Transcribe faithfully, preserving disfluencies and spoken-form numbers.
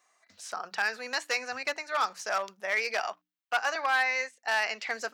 sometimes we miss things and we get things wrong. So there you go. But otherwise, uh, in terms of